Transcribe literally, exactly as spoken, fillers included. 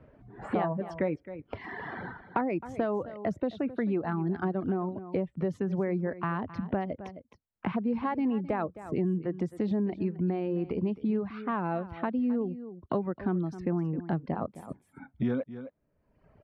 So yeah, that's great. great. All right. All right so, so, especially, especially for you, Alan, I don't know if this is where you're at, but have you had any doubts in the decision that you've made? And if you have, how do you overcome those feelings of doubts? Yeah.